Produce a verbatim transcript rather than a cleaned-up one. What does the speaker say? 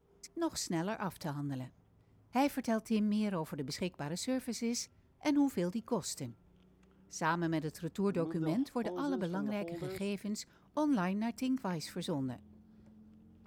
nog sneller af te handelen. Hij vertelt Tim meer over de beschikbare services en hoeveel die kosten. Samen met het retourdocument worden alle belangrijke gegevens online naar Thinkwise verzonden.